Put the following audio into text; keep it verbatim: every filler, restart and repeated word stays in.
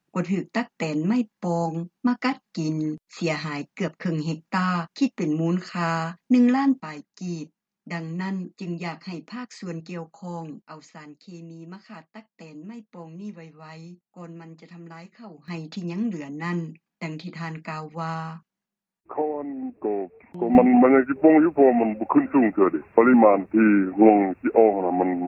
ก็ถูกตักแตนไม้ปองมากัดกินเสียหายเกือบครึ่งเฮกตาร์คิดเป็นมูลค่าหนึ่งล้านปลายกีบดังนั้นจึงอยากให้ภาคส่วนเกี่ยวข้องเอาสารเคมีมาฆ่าตักแตนไม้ปองนี่ไว้ๆก่อนมันจะทำร้ายข้าวไร่ที่ยังเหลือนั่นดังที่ท่านกล่าวว่าเขาอันก็ก็มันมันยังสิปงอยู่พอมันบ่ขึ้นสูงเท่าใดปริมาณที่ห่วงสิออกน่ะมัน